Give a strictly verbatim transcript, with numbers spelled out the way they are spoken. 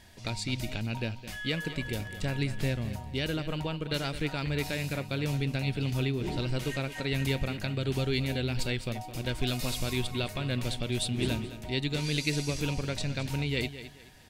lokasi di Kanada. Yang ketiga, Charlize Theron. Dia adalah perempuan berdarah Afrika Amerika yang kerap kali membintangi film Hollywood. Salah satu karakter yang dia perankan baru-baru ini adalah Cypher pada film Fast Furious delapan dan Fast Furious sembilan. Dia juga memiliki sebuah film production company yaitu